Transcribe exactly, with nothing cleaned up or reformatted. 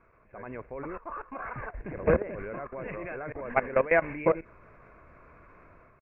Tamaño folio. Que lo folio, el A cuatro, el A cuatro. Para que lo vean bien.